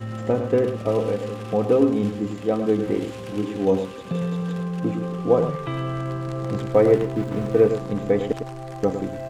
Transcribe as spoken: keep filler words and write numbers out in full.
started out as a model in his younger days, which was which what inspired his interest in fashion photography.